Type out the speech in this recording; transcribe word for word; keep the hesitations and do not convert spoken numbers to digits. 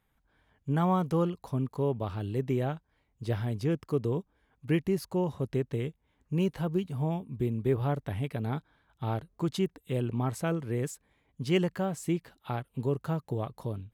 ᱱᱟᱣᱟ ᱫᱚᱞ ᱠᱷᱚᱱᱠᱚ ᱵᱟᱦᱟᱞ ᱞᱮᱫᱮᱭᱟ, ᱡᱟᱦᱟᱸᱭ ᱡᱟᱹᱛ ᱠᱚᱫᱚ ᱵᱨᱤᱴᱤᱥ ᱠᱚ ᱦᱚᱛᱮᱛᱮ ᱱᱤᱛ ᱦᱟᱹᱵᱤᱡ ᱦᱚᱸ ᱵᱤᱱ ᱵᱮᱣᱦᱟᱨ ᱛᱟᱦᱮᱸ ᱠᱟᱱᱟ ᱟᱨ ᱠᱩᱪᱤᱛ ᱮᱞ ᱢᱟᱨᱥᱟᱞ ᱨᱮᱥ, ᱡᱮᱞᱮᱠᱟ ᱥᱤᱠᱷ ᱟᱨ ᱜᱳᱨᱠᱷᱟ ᱠᱚᱣᱟᱜ ᱠᱷᱚᱱ ᱾